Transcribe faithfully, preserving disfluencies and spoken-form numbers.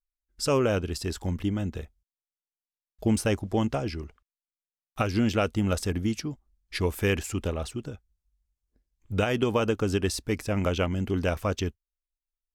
Sau le adresezi complimente? Cum stai cu pontajul? Ajungi la timp la serviciu și oferi o sută la sută? Dai dovadă că îți respecti angajamentul de a face